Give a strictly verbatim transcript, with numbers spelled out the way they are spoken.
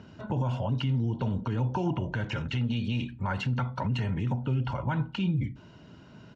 嗰個罕見互動具有高度嘅象徵意義。賴清德感謝美國對台灣堅決